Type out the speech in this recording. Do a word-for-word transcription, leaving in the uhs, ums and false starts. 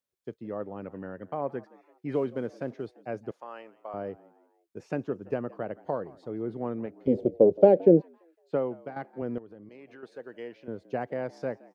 fifty-yard line of American politics. He's always been a centrist as defined by the center of the Democratic Party. So he always wanted to make peace with both factions. So back when there was a major segregationist jackass sect